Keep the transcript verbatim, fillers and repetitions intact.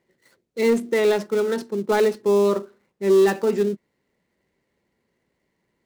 Este, las columnas puntuales por el- la coyuntura